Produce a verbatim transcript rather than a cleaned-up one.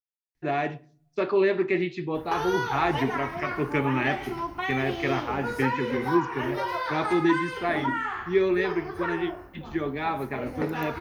Verdade. Só que eu lembro que a gente botava o rádio pra ficar tocando na época, porque na época era rádio que a gente ouvia música, né? Pra poder distrair. E eu lembro que quando a gente jogava, cara, foi na época